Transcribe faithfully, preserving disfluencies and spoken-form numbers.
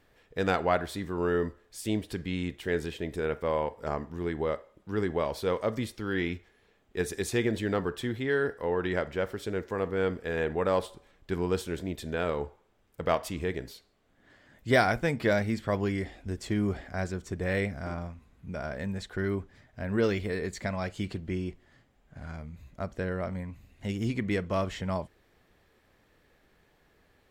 and that wide receiver room seems to be transitioning to the N F L um, really well. Really well. So of these three, is is Higgins your number two here, or do you have Jefferson in front of him? And what else do the listeners need to know about T. Higgins? Yeah, I think uh, he's probably the two as of today uh, uh, in this crew, and really it's kind of like he could be um, up there. I mean, he he could be above Shenault.